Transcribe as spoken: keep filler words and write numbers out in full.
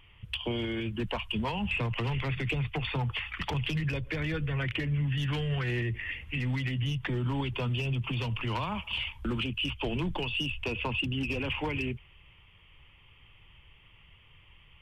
département, ça représente presque quinze pour cent. Compte tenu de la période dans laquelle nous vivons et, et où il est dit que l'eau est un bien de plus en plus rare, l'objectif pour nous consiste à sensibiliser à la fois les